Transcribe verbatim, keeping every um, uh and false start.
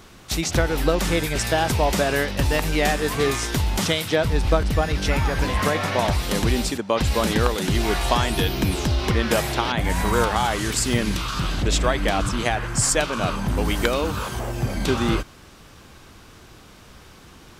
He started locating his fastball better, and then he added his changeup, his Bugs Bunny changeup, and his breaking ball. Yeah, we didn't see the Bugs Bunny early. He would find it and would end up tying a career high. You're seeing the strikeouts. He had seven of them. But we go to the